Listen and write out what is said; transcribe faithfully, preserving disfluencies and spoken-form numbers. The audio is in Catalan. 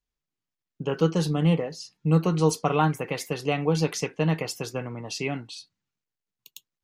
De totes maneres, no tots els parlants d'aquestes llengües accepten aquestes denominacions.